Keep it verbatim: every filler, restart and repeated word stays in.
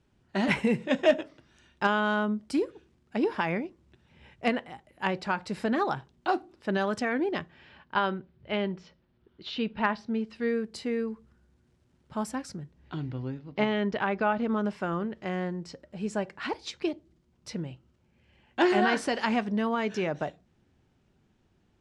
um, do you, are you hiring? And I talked to Fenella. Oh. Fenella Taormina. Um, and she passed me through to Paul Saxman. Unbelievable. And I got him on the phone, and he's like, how did you get to me? And I said, I have no idea, but